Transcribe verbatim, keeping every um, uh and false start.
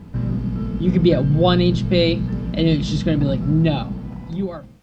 You could be at one H P, and it's just going to be like, no, you are